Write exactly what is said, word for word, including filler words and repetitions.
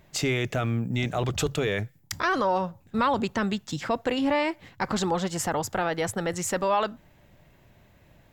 Či je tam, nie, alebo čo to je? Áno, malo by tam byť ticho pri hre, akože môžete sa rozprávať jasne medzi sebou, ale